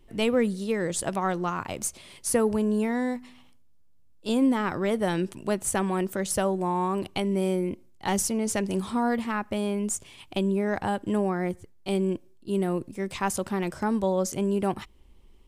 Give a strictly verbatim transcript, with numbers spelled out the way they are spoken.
They were years of our lives. So when you're in that rhythm with someone for so long, and then as soon as something hard happens and you're up north and, you know, your castle kind of crumbles and you don't